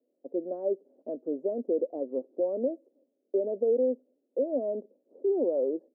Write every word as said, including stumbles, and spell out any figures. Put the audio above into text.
recognized and presented as reformists, innovators, and heroes